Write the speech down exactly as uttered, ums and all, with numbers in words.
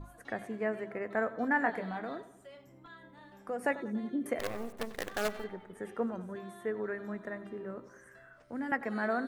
casillas de Querétaro. Una la quemaron, cosa que nunca se había visto en Querétaro porque pues es como muy seguro y muy tranquilo. Una la quemaron